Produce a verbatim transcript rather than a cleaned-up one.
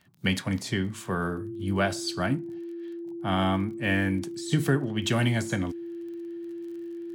May twenty-second for U S, right? Um, and Sufert will be joining us in a